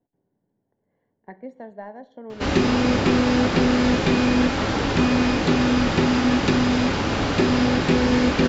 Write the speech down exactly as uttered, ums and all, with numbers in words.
Aquestes dades són una...